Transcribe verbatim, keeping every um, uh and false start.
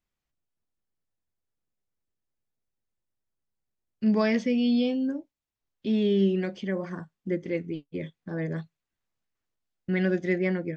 Voy a seguir yendo y no quiero bajar de tres días, la verdad. Menos de tres días no quiero.